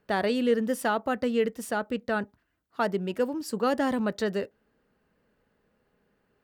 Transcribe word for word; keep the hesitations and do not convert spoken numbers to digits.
தரையிலிருந்து சாப்பாட்டை எடுத்து சாப்பிட்டான். அது மிகவும் சுகாதாரமற்றது.